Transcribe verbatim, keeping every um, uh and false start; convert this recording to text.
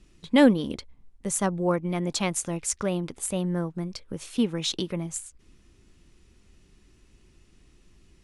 No need, the sub-warden and the Chancellor exclaimed at the same moment with feverish eagerness.